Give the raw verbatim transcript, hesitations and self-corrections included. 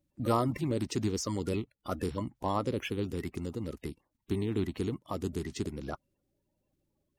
ഗാന്ധി മരിച്ച ദിവസം മുതൽ അദ്ദേഹം പാദരക്ഷകൾ ധരിക്കുന്നത് നിർത്തി. പിന്നീടൊരിക്കലും അത് ധരിച്ചിരുന്നില്ല.